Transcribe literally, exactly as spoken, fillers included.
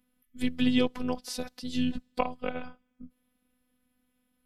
Vi blir på något sätt djupare